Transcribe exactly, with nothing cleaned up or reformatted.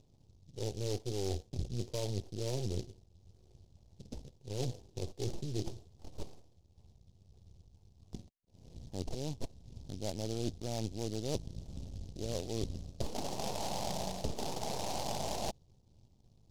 Don't know if it'll give me problems beyond, but, well, let's go shoot it. Okay, I got another eight rounds loaded up. Yeah, it works.